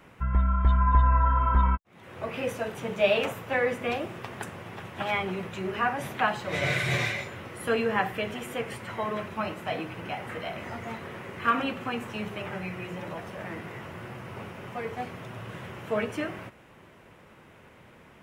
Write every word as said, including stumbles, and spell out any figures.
Okay, so today's Thursday, and you do have a specialist. So you have fifty-six total points that you can get today. Okay. How many points do you think would be reasonable to earn? forty-two. forty-two?